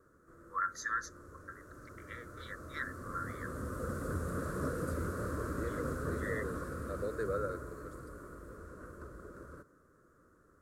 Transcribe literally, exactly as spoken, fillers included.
por acciones y comportamientos que ella tiene todavía. ¿A dónde va la